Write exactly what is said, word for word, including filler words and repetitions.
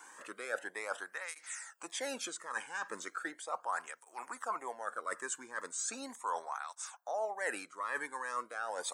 After day after day after day, the change just kind of happens. It creeps up on you. But when we come into a market like this we haven't seen for a while, already driving around Dallas